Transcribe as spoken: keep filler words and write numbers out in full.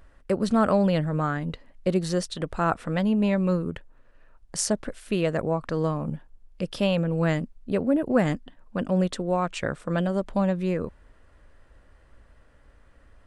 It was not only in her mind. It existed apart from any mere mood, a separate fear that walked alone. It came and went, yet when it went, went only to watch her from another point of view.